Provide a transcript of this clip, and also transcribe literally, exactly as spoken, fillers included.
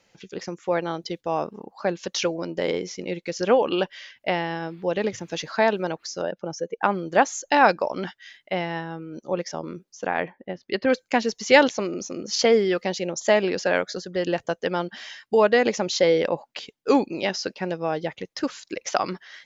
liksom får en annan typ av självförtroende i sin yrkesroll, eh, både liksom för sig själv men också på något sätt i andras ögon. Eh, och liksom sådär, jag tror kanske speciellt som, som tjej och kanske inom sälj och sådär också, så blir det lätt att är man både liksom tjej och ung så kan det vara jäkligt tufft liksom